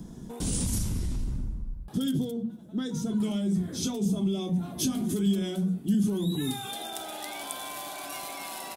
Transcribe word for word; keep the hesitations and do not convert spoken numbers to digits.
People, make some noise, show some love, chant for the air, youth vocal.